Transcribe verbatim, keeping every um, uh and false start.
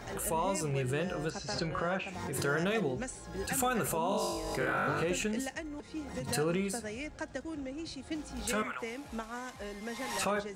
files in the event of a system crash if they're enabled. To find the files, go to Applications, Utilities, Terminal. Type